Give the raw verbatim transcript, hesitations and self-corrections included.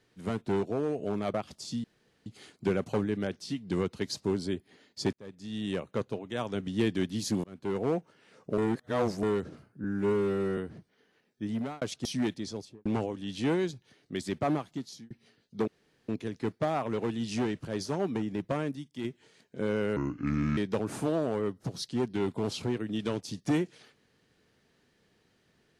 vingt euros, on a parti de la problématique de votre exposé. C'est-à-dire, quand on regarde un billet de dix ou vingt euros, on voit le... l'image qui dessus est essentiellement religieuse, mais ce n'est pas marqué dessus. Donc, quelque part, le religieux est présent, mais il n'est pas indiqué. Euh, et dans le fond, pour ce qui est de construire une identité,